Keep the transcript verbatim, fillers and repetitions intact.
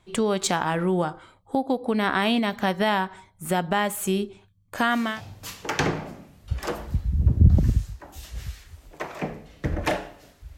kituo cha Arua. Huku kuna aina kadhaa za basi kama